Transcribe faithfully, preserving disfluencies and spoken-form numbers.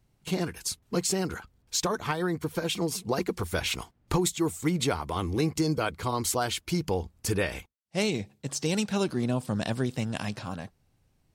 Candidates like Sandra. Start hiring professionals like a professional. Post your free job on linkedin dot com slash people today. Hey, it's Danny Pellegrino from Everything Iconic.